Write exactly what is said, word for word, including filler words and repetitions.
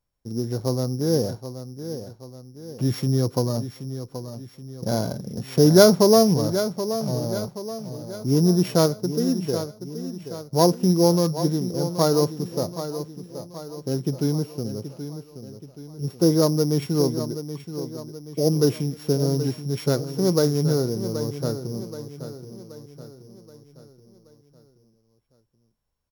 gece falan diyor ya falan diyor ya falan diyor ya düşünüyor falan düşünüyor falan düşünüyor yani şeyler falan var şeyler falan var şeyler falan var yeni bir şarkı değil de Walking on a Dream Empire of the Sun belki duymuşsundur Instagram'da meşhur oldu on beş sene öncesinde şarkısı ve ben yeni öğreniyorum o şarkının